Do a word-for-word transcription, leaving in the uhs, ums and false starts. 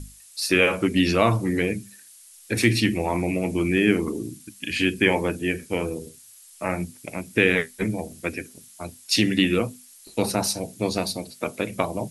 C'est un peu bizarre, mais effectivement, à un moment donné, euh, j'étais, on va dire, euh, un, un T M, on va dire un team leader dans un centre, dans un centre d'appel, pardon.